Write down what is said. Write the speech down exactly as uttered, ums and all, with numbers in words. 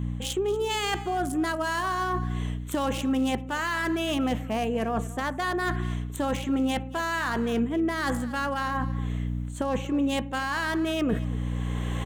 Coś mnie poznała, coś mnie panym, hej rozsadana, coś mnie panym nazwała, coś mnie panym